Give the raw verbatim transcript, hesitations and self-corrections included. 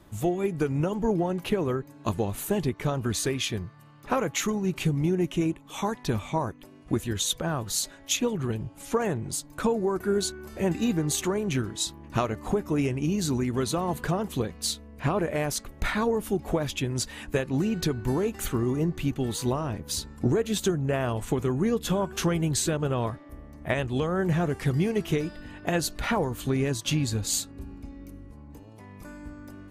Void, the number one killer of authentic conversation. How to truly communicate heart to heart with your spouse, children, friends, co-workers, and even strangers. How to quickly and easily resolve conflicts. How to ask powerful questions that lead to breakthrough in people's lives. Register now for the Real Talk Training Seminar and learn how to communicate as powerfully as Jesus.